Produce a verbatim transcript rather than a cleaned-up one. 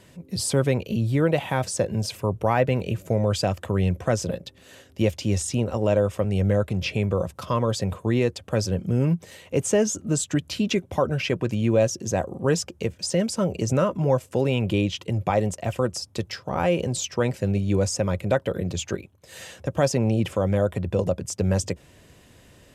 is serving a year and a half sentence for bribing a former South Korean president. The F T has seen a letter from the American Chamber of Commerce in Korea to President Moon. It says the strategic partnership with the U S is at risk if Samsung is not more fully engaged in Biden's efforts to try and strengthen the U S semiconductor industry. The pressing need for America to build up its domestic